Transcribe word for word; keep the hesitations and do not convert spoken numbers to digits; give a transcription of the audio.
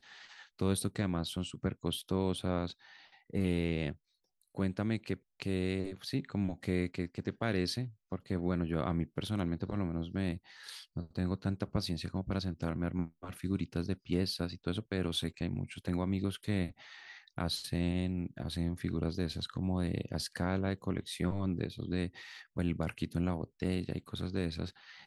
todo esto que además son súper costosas. eh, Cuéntame qué, qué, sí, como que, qué, qué te parece, porque bueno, yo a mí personalmente por lo menos me, no tengo tanta paciencia como para sentarme a armar figuritas de piezas y todo eso, pero sé que hay muchos, tengo amigos que hacen, hacen figuras de esas como de a escala de colección, de esos de o el barquito en la botella y cosas de esas.